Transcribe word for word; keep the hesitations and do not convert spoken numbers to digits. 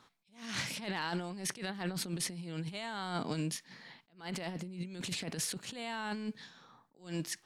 Ja, keine Ahnung. Es geht dann halt noch so ein bisschen hin und her und er meinte, er hatte nie die Möglichkeit, das zu klären und